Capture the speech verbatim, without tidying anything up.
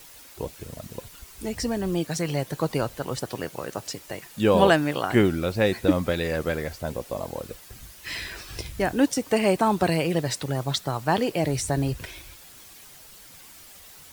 tuotti hyvän tuloksen. Eikö se mennyt Miika silleen, että kotiotteluista tuli voitot sitten Joo, molemmillaan? Kyllä, seitsemän peliä ei pelkästään kotona voitettu. Ja nyt sitten hei, Tampereen Ilves tulee vastaan välierissä, niin